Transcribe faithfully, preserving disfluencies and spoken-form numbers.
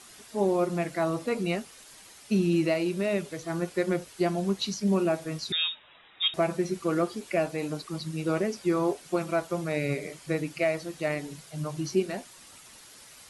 por mercadotecnia y de ahí me empecé a meter, me llamó muchísimo la atención la parte psicológica de los consumidores. Yo buen rato me dediqué a eso ya en, en oficina